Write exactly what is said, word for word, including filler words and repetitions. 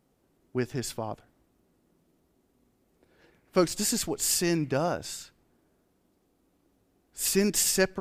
with his Father. Folks, this is what sin does. Sin separates